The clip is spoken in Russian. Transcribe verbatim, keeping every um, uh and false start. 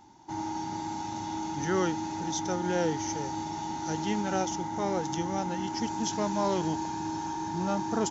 Джой, представляющая, один раз упала с дивана и чуть не сломала руку. Нам просто